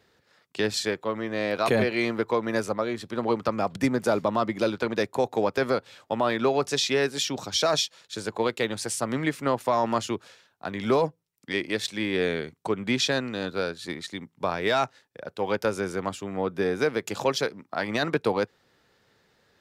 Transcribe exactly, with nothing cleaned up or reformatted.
כי יש כל מיני ראפרים וכל מיני זמרים שפתאום רואים אותם מאבדים את זה על במה בגלל יותר מדי קוק או whatever, הוא אמר, אני לא רוצה שיהיה איזשהו חשש שזה קורה כי אני עושה סמים לפני הופעה או משהו, אני לא, יש לי קונדישן, יש לי בעיה, הטורט הזה זה משהו מאוד זה, וככל שהעניין בטורט,